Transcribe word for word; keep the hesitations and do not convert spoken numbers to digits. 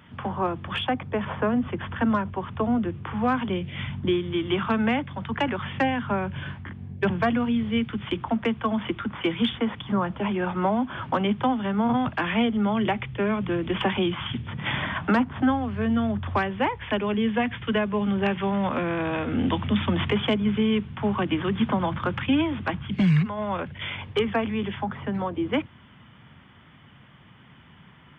Pour, pour chaque personne, c'est extrêmement important de pouvoir les, les, les, les remettre, en tout cas leur faire... Euh, leur valoriser toutes ces compétences et toutes ces richesses qu'ils ont intérieurement en étant vraiment réellement l'acteur de, de sa réussite. Maintenant, venons aux trois axes. Alors les axes, tout d'abord, nous avons euh, donc nous sommes spécialisés pour des audits en entreprise, bah, typiquement euh, évaluer le fonctionnement des équipes.